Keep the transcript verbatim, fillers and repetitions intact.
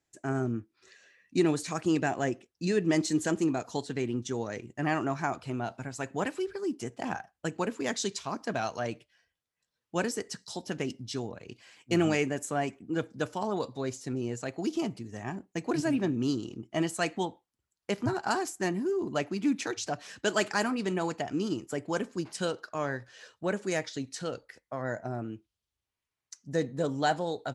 um, you know, was talking about, like, you had mentioned something about cultivating joy, and I don't know how it came up, but I was like, what if we really did that? Like, what if we actually talked about, like, what is it to cultivate joy in mm-hmm. a way that's like, the, the follow-up voice to me is like, well, we can't do that. Like, what does mm-hmm. that even mean? And it's like, well, if not us, then who? Like, we do church stuff, but like, I don't even know what that means. Like, what if we took our, what if we actually took our, um, the, the level of